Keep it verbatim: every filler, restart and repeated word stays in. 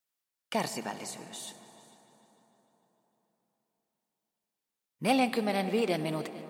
Kärsivällisyys. neljänkymmenenviiden minuutin